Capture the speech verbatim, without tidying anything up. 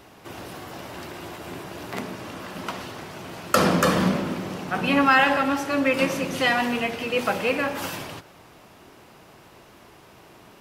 अब ये हमारा कम से कम बेटे सिक्स सेवन मिनट के लिए पकेगा।